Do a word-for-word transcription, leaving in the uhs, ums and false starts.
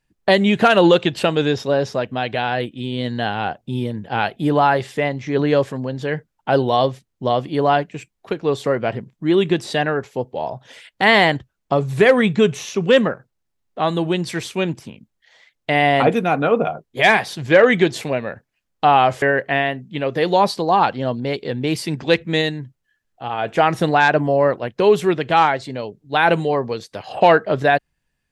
And you kind of look at some of this list, like my guy, Ian, uh, Ian, uh, Eli Fangilio from Windsor. I love, love Eli. Just quick little story about him. Really good center at football and a very good swimmer on the Windsor swim team. And I did not know that. Yes, very good swimmer. Uh, fair. And, you know, they lost a lot, you know, Ma- Mason Glickman, uh, Jonathan Lattimore, like those were the guys, you know, Lattimore was the heart of that